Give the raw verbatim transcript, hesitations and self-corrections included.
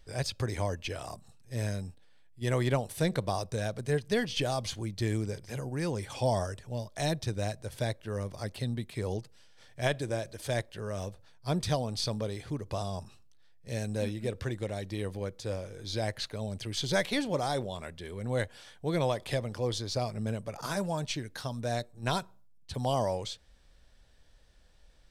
that's a pretty hard job. And, you know, you don't think about that, but there's, there's jobs we do that, that are really hard. Well, add to that the factor of I can be killed. Add to that the factor of I'm telling somebody who to bomb. And uh, you get a pretty good idea of what uh, Zach's going through. So, Zach, here's what I want to do. And we're, we're going to let Kevin close this out in a minute, but I want you to come back, not tomorrow's,